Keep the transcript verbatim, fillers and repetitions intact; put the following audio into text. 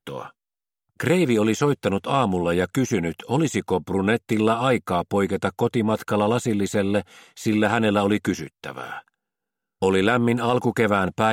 soittoa. Kreivi oli soittanut aamulla ja kysynyt, olisiko Brunettilla aikaa poiketa kotimatkalla Lasilliselle, sillä hänellä oli kysyttävää. Oli lämmin alkukevään päivä.